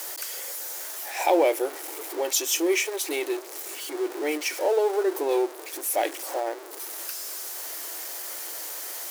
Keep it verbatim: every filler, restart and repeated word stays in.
However, when situations needed, he would range all over the globe to fight crime.